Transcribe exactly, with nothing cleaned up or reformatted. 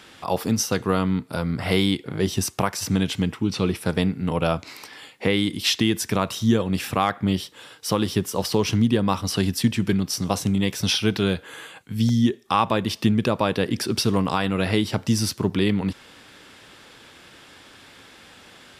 auf Instagram, ähm, hey, welches Praxismanagement-Tool soll ich verwenden oder hey, ich stehe jetzt gerade hier und ich frage mich, soll ich jetzt auf Social Media machen, soll ich jetzt YouTube benutzen, was sind die nächsten Schritte, wie arbeite ich den Mitarbeiter X Y ein oder hey, ich habe dieses Problem und ich